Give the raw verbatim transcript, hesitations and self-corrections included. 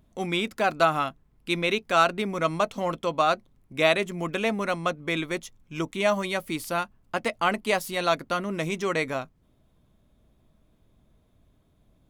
ਉਮੀਦ ਕਰਦਾ ਹਾਂ ਕਿ ਮੇਰੀ ਕਾਰ ਦੀ ਮੁਰੰਮਤ ਹੋਣ ਤੋਂ ਬਾਅਦ ਗੈਰੇਜ ਮੁੱਢਲੇ ਮੁਰੰਮਤ ਬਿੱਲ ਵਿੱਚ ਲੁਕੀਆਂ ਹੋਈਆਂ ਫੀਸਾਂ ਅਤੇ ਅਣਕਿਆਸੀਆਂ ਲਾਗਤਾਂ ਨੂੰ ਨਹੀਂ ਜੋੜੇਗਾ।